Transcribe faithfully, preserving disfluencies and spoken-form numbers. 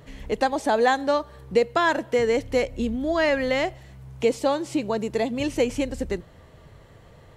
Estamos hablando de parte de este inmueble que son cincuenta y tres mil seiscientos setenta.